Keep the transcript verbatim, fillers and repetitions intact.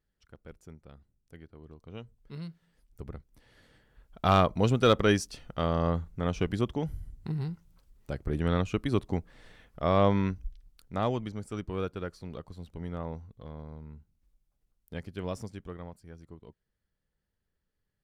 Čaká percentá. Tak je to úrilka, že? Mm-hmm. Dobre. A môžeme teda prejsť uh, na našu epizódku? Mm-hmm. Tak prejdeme na našu epizódku. Um, na úvod by sme chceli povedať, teda, ako som, ako som spomínal, um, nejaké tie vlastnosti programovacích jazykov.